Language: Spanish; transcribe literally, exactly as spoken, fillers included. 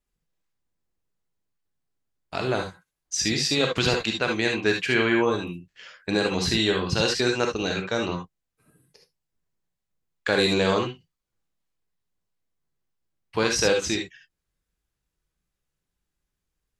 ¡Hala! Sí, sí, ah, pues aquí también. De hecho, yo vivo en, en Hermosillo. ¿Sabes qué es Natanael Cano? Karim León. Puede ser, sí.